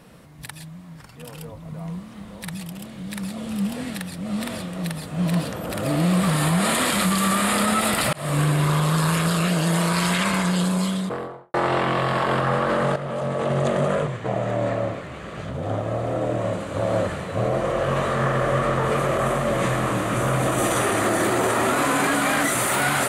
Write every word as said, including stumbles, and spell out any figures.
Yo, yo, ada air.